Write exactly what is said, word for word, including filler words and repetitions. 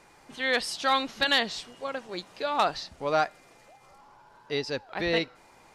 Through a strong finish. What have we got? Well, that is a big